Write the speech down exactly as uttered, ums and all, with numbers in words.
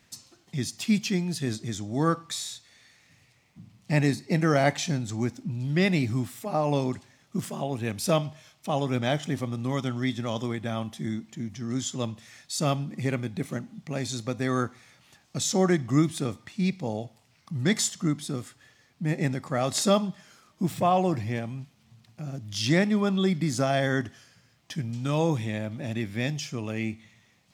his teachings, his, his works, and his interactions with many who followed who followed him. Some followed him actually from the northern region all the way down to, to Jerusalem. Some hit him at different places, but they were assorted groups of people, mixed groups of in the crowd. Some who followed him uh, genuinely desired to know him and eventually